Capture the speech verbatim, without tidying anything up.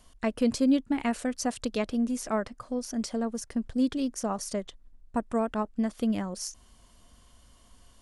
I continued my efforts after getting these articles until I was completely exhausted, but brought up nothing else.